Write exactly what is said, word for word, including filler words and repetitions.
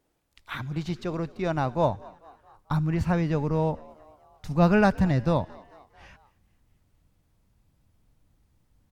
아무리 지적으로 뛰어나고 아무리 사회적으로 두각을 나타내도